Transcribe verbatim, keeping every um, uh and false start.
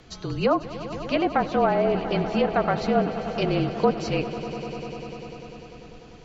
Estudió qué le pasó a él en cierta ocasión en el coche